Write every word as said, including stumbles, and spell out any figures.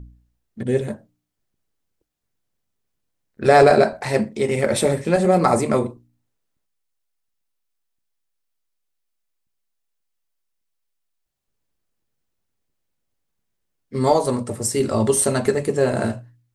غيرها. لا لا لا، هيب يعني هيبقى شكلها شبه المعازيم قوي. معظم التفاصيل اه. بص انا كده كده